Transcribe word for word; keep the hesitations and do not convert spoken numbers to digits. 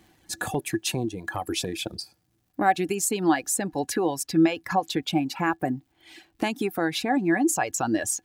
It's culture-changing conversations. Roger, these seem like simple tools to make culture change happen. Thank you for sharing your insights on this.